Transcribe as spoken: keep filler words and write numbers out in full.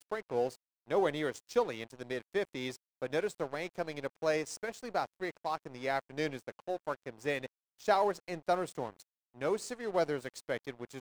sprinkles, nowhere near as chilly into the mid fifties, but notice the rain coming into play, especially about three o'clock in the afternoon as the cold front comes in. Showers and thunderstorms. No severe weather is expected, which is